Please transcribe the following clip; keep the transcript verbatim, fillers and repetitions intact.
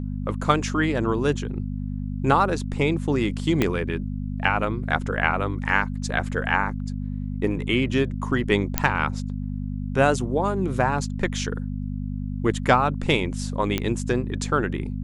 of country and religion, not as painfully accumulated, atom after atom, act after act, in aged, creeping past, but as one vast picture, which God paints on the instant eternity